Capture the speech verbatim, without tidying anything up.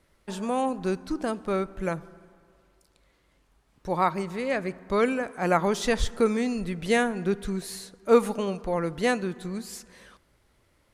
De tout un peuple pour arriver avec Paul à la recherche commune du bien de tous. Œuvrons pour le bien de tous